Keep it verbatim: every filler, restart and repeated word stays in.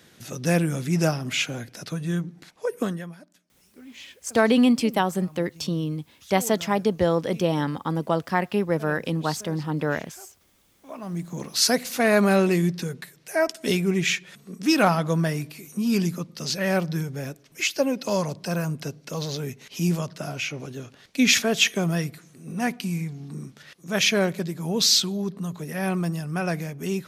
A derű, a vidámság, tehát hogy, hogy mondjam, hát. Starting in two thousand thirteen, Dessa tried to build a dam on the Gualcarque River in western Honduras. Van, amikor szegfeje mellé ütök, tehát végül is virág, amelyik nyílik ott az erdőbe. Hát Isten őt arra teremtette, az az ő hivatása, vagy a kis fecske, amelyik neki veselkedik a hosszú útnak, hogy elmenjen melegebb ég